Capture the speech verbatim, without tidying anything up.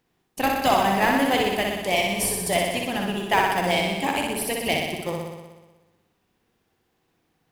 Trattò una grande varietà di temi e soggetti con abilità accademica e gusto eclettico.